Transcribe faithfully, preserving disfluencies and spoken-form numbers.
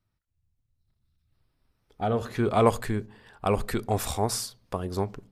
Alors que, alors que, alors que en France, par exemple,